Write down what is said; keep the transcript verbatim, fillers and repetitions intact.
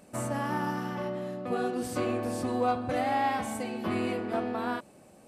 Quando sinto sua pressa em vir me amar.